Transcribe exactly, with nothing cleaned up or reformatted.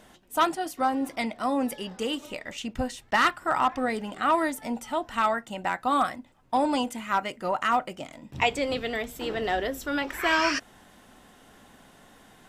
Santos runs and owns a daycare. She pushed back her operating hours until power came back on, only to have it go out again. I didn't even receive a notice from Xcel.